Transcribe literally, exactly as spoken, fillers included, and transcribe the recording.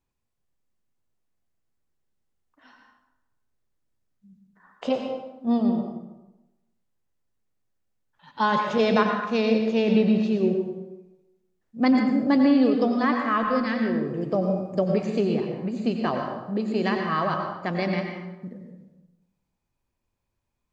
เคอืมอ่าเคบักเคเคบีบีคิวมันมันมีอยู่ตรงลาดพร้าวด้วยนะอยู่อยู่ตรงตรงบิ๊กซีอ่ะบิ๊กซีเก่าบิ๊กซีลาดพร้าวอ่ะจำได้ไหม